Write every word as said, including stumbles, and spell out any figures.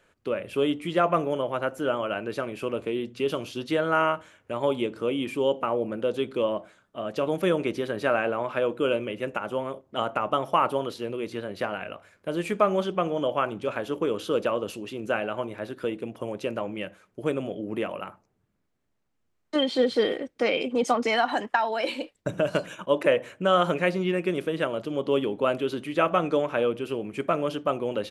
对，所以居家办公的话，它自然而然的像你说的，可以节省时间啦，然后也可以说把我们的这个呃交通费用给节省下来，然后还有个人每天打妆啊、呃、打扮化妆的时间都给节省下来了。但是去办公室办公的话，你就还是会有社交的属性在，然后你还是可以跟朋友见到面，不会那么无聊啦。是是是，对你总结的很到位。OK，那很开心今天跟你分享了这么多有关就是居家办公，还有就是我们去办公室办公的。